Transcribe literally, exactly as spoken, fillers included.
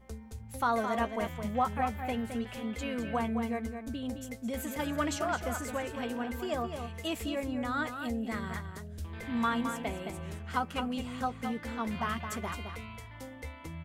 follow that up with what are things we can do when you're being, this is how you want to show up, this is what, how you want to feel. If you're not in that mind space, how can we help you come back to that?